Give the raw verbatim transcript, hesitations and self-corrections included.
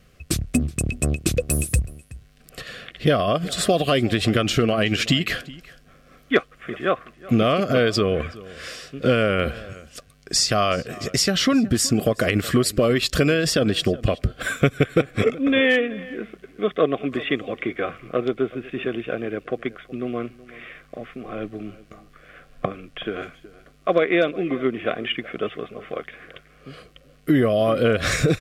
Ja, das war doch eigentlich ein ganz schöner Einstieg. Ja, finde ich auch. Na, also, äh, ist ja, ist ja schon ein bisschen Rock-Einfluss bei euch drin, ist ja nicht nur Pop. Nee, es wird auch noch ein bisschen rockiger. Also das ist sicherlich eine der poppigsten Nummern auf dem Album. Und, äh, aber eher ein ungewöhnlicher Einstieg für das, was noch folgt. Ja, äh...